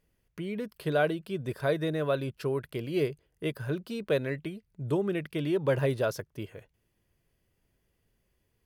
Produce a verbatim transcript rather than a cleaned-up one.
पीड़ित खिलाड़ी की दिखाई देने वाली चोट के लिए एक हल्की पेनल्टी दो मिनट के लिए बढ़ाई जा सकती है।